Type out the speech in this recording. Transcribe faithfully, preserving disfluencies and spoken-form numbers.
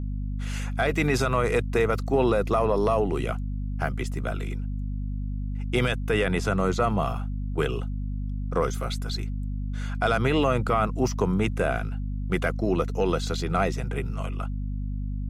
Äitini sanoi, etteivät kuolleet laula lauluja, hän pisti väliin. Imettäjäni sanoi samaa, Will, Royce vastasi. Älä milloinkaan usko mitään, mitä kuulet ollessasi naisen rinnoilla.